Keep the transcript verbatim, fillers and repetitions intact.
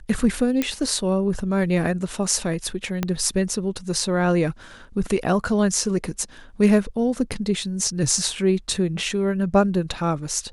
If we furnish the soil with ammonia and the phosphates which are indispensable to the Soralia with the alkaline silicates, we have all the conditions necessary to ensure an abundant harvest.